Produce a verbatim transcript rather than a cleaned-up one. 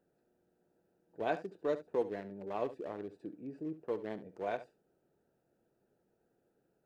Glass Express programming allows the artist to easily program a glass